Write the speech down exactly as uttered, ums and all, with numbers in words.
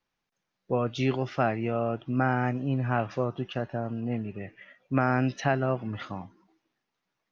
با جیغ و فریاد من این حرفا تو کتم نمیره، من طلاق میخوام.